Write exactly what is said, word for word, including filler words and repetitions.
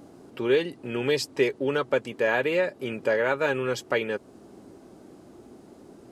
Martorell només té una petita àrea integrada en un espai natural.